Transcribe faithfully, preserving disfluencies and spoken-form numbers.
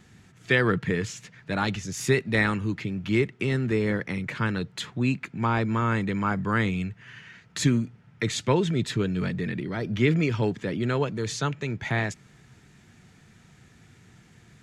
therapist that I get to sit down who can get in there and kind of tweak my mind and my brain to expose me to a new identity, right? Give me hope that, you know what, there's something past